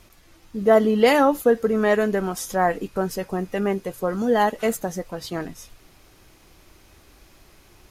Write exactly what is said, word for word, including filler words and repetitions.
Galileo fue el primero en demostrar y consecuentemente formular estas ecuaciones.